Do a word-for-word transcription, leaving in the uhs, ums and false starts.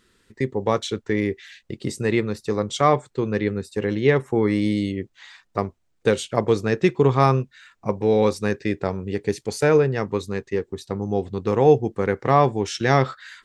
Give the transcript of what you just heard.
Ти побачити якісь нерівності ландшафту, нерівності рельєфу і там теж або знайти курган, або знайти там якесь поселення, або знайти якусь там умовну дорогу, переправу, шлях.